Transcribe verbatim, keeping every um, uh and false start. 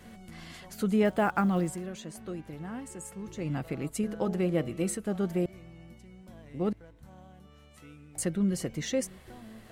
Студијата анализираше сто и тринаесет случаи на фелицид од две илјади и десета до две илјади и единаесета година. седумдесет и шест